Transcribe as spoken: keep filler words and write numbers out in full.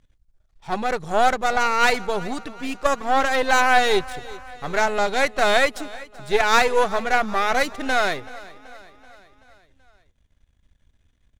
हमर घरवला आइ बहुत पी कऽ घर अयलाह अछि। हमरा लगैत अछि जे आइ ओ हमरा मारैत नहि।